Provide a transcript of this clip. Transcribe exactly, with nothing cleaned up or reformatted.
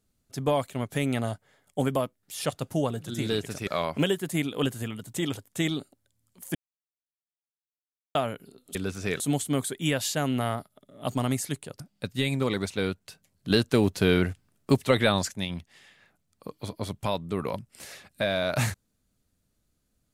tillbaka de här pengarna om vi bara köttar på lite till. Lite liksom. till ja. Men lite till och lite till och lite till och lite till. För lite till. Så måste man också erkänna att man har misslyckats. Ett gäng dåliga beslut, lite otur, uppdrag granskning och, och så paddor då. Eh.